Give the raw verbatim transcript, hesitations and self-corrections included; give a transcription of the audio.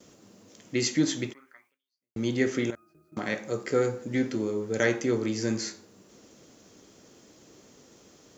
Disputes between companies and media freelancers might occur due to a variety of reasons.